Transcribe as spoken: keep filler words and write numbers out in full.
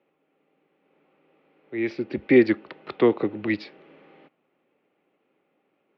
А если ты педик, кто как быть?